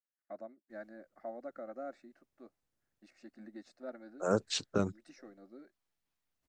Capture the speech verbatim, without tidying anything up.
Adam yani havada karada her şeyi tuttu. Hiçbir şekilde geçit vermedi. Evet cidden. Müthiş oynadı.